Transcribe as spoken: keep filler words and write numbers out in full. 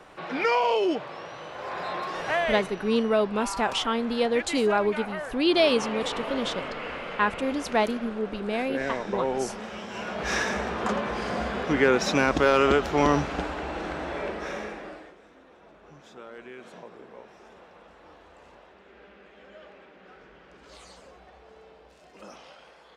No! But as the green robe must outshine the other two, I will give you three days in which to finish it. After it is ready, we will be married Damn, at once. We gotta snap out of it for him. I'm sorry, dude. It's all good.